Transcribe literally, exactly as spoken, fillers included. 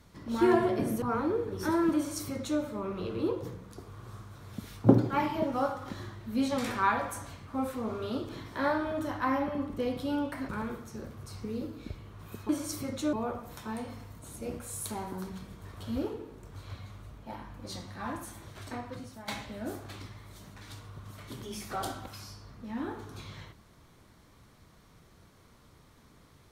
Here is the one, and this is future for maybe. I have got vision cards for for me, and I'm taking one, two, three. Four. This is future four, five, six, seven. Okay. Yeah, vision cards. I put it right here. These cards. Yeah.